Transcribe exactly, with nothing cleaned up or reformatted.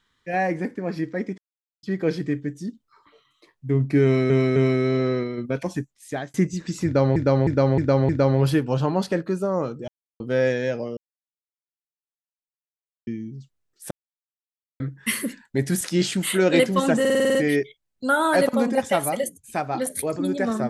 Ah, exactement, j'ai pas été tué quand j'étais petit. Donc euh, maintenant, c'est c'est assez difficile d'en manger, d'en manger, d'en manger, d'en manger, d'en manger. Bon, j'en mange quelques-uns, des haricots verts, euh, ça. Mais tout ce qui est chou-fleur et Les tout, pommes ça, de... c'est... Non, Euh, les pommes de pommes de terre, ça terre, c'est va. le, Ça le va. Ouais, strict pommes de terre, minimum. ça